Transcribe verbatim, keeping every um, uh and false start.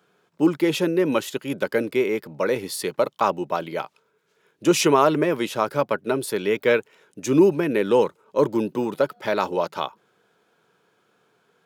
پُلکیشن نے مشرقی دکن کے ایک بڑے حصے پر قابو پا لیا، جو شمال میں وشاکھاپٹنم سے لے کر جنوب میں نیلور اور گنٹور تک پھیلا ہوا تھا۔